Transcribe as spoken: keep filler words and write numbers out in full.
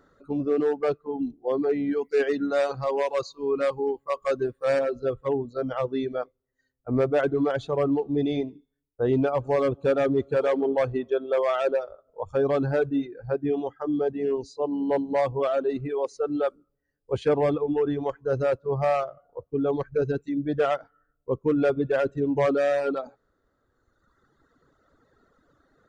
ذنوبكم ومن يطع الله ورسوله فقد فاز فوزا عظيما. أما بعد، معشر المؤمنين، فإن أفضل الكلام كلام الله جل وعلا، وخير الهدي هدي محمد صلى الله عليه وسلم، وشر الأمور محدثاتها، وكل محدثة بدعة، وكل بدعة ضلالة.